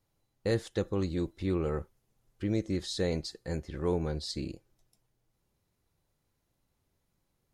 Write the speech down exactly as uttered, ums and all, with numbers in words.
F. W. Puller, Primitive Saints and the Roman See.